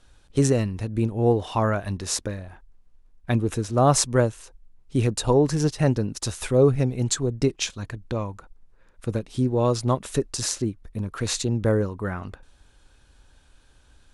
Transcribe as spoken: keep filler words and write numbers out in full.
His end had been all horror and despair, and with his last breath he had told his attendants to throw him into a ditch like a dog, for that he was not fit to sleep in a Christian burial ground.